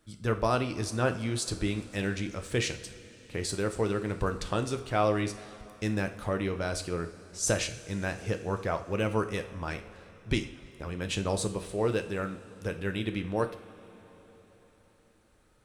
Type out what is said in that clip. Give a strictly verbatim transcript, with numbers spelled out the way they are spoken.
their body is not used to being energy efficient. Okay, so therefore they're going to burn tons of calories in that cardiovascular session, in that HIIT workout, whatever it might be. Now, we mentioned also before that there that there need to be more